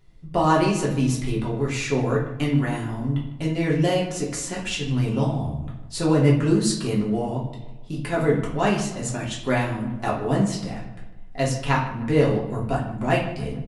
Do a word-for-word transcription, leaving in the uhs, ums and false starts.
Bodies of these people were short and round, and their legs exceptionally long. So when a Blueskin walked, he covered twice as much ground at one step as Captain Bill or Button-Bright did.